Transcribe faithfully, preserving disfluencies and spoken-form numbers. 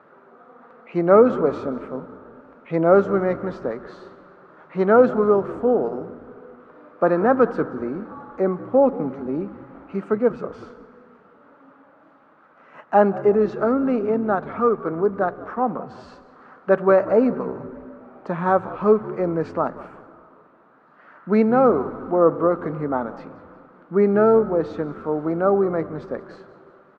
He knows we're sinful. He knows we make mistakes. He knows we will fall. But inevitably, importantly, He forgives us. And it is only in that hope and with that promise that we're able to have hope in this life. We know we're a broken humanity. We know we're sinful. We know we make mistakes.